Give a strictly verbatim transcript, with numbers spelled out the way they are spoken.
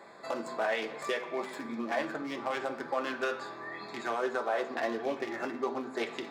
von zwei sehr großzügigen Einfamilienhäusern begonnen wird. Diese Häuser weisen eine Wohnfläche von über hundertsechzig